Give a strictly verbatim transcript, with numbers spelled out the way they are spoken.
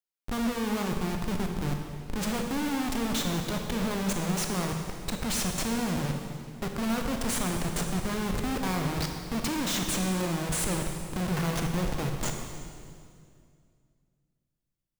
Number eleven, Kubuku. It had been the intention of Doctor Holmes and his wife to proceed to London, but Margaret decided to be there in three hours until he should see anyone safe in the House of Records.